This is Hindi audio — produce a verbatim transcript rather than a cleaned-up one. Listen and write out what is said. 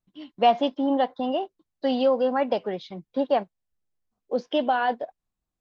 वैसे थीम रखेंगे। तो ये हो गई हमारी डेकोरेशन, ठीक है। उसके बाद